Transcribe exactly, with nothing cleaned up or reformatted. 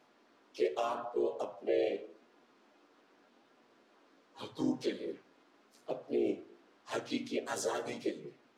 कि आपको अपने हकूक के लिए, अपनी हकीकी आजादी के लिए